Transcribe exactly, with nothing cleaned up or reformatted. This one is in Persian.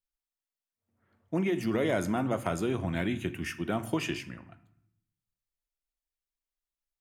اون یه جورایی از من و فضای هنری که توش بودم خوشش می اومد.